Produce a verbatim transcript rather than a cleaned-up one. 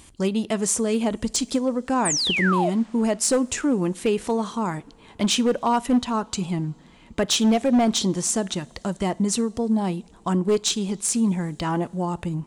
Lady Eversleigh had a particular regard for the man who had so true and faithful a heart, and she would often talk to him, but she never mentioned the subject of that miserable night on which he had seen her down at Wapping.